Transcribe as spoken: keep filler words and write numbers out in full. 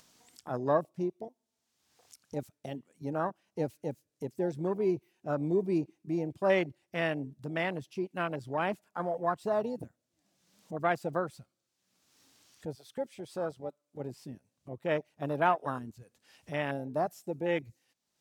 I love people. If and you know, if if if there's movie a movie being played and the man is cheating on his wife, I won't watch that either, or vice versa, because the Scripture says what what is sin, okay, and it outlines it, and that's the big